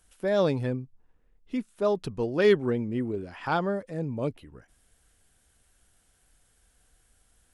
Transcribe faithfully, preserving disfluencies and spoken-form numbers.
Failing him, he fell to belaboring me with a hammer and monkey wrench.